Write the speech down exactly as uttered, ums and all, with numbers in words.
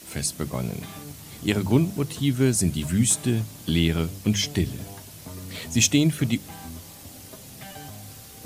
fest begonnen. Ihre Grundmotive sind die Wüste, Leere und Stille. Sie stehen für die